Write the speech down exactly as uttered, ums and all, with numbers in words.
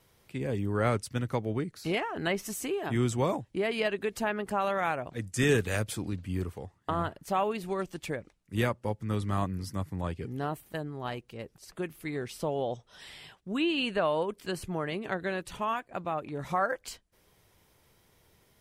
Yeah, you were out. It's been a couple weeks. Yeah, nice to see you. You as well. Yeah, you had a good time in Colorado. I did. Absolutely beautiful. Uh, yeah. It's always worth the trip. Yep, up in those mountains, nothing like it. Nothing like it. It's good for your soul. We, though, this morning are going to talk about your heart,